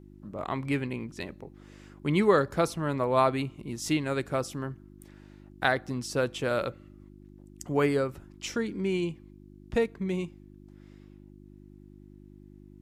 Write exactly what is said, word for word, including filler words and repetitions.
but I'm giving an example. When you are a customer in the lobby, and you see another customer act in such a way of treat me, pick me,